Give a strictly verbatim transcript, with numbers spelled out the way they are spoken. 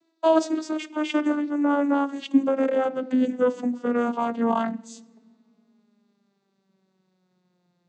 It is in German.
Auslösersprecher der Regionalnachrichten bei der R B B Hörfunk für der Radio eins.